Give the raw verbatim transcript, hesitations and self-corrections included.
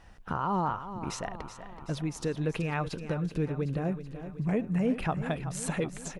Ah, we said, as we stood looking out at them through the window, won't they come home soaked?